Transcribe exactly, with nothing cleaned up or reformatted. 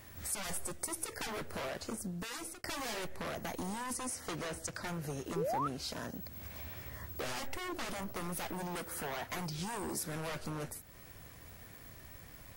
So a statistical report is basically a report that uses figures to convey information. There are two important things that we look for and use when working with